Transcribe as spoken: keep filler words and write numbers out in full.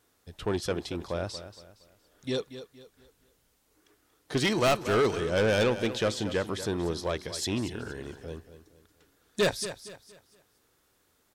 twenty seventeen class. Yep, yep, yep. Because he left early. I, I don't think Justin Jefferson was like a senior or anything. Yes. yes.